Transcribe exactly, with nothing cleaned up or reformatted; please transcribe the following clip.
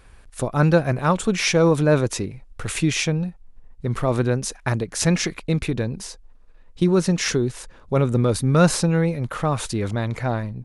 For under an outward show of levity, profusion, improvidence, and eccentric impudence, he was in truth one of the most mercenary and crafty of mankind.